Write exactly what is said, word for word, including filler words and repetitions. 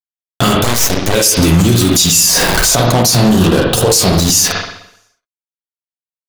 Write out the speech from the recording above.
impasse Place des Myosotis, cinquante-cinq mille trois cent dix.